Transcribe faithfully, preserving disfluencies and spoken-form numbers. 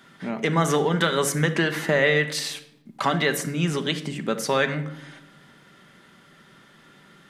Ja. Immer so unteres Mittelfeld, konnte jetzt nie so richtig überzeugen.